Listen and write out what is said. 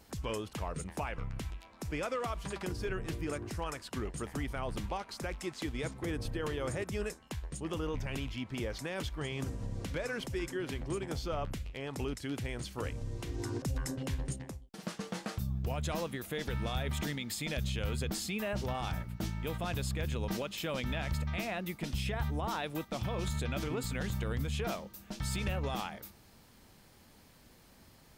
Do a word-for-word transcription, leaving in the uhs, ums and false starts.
exposed carbon fiber. The other option to consider is the electronics group. For three thousand bucks, that gets you the upgraded stereo head unit with a little tiny G P S nav screen, better speakers including a sub, and Bluetooth hands-free. Watch all of your favorite live streaming C net shows at C net Live. You'll find a schedule of what's showing next, and you can chat live with the hosts and other listeners during the show. C net Live.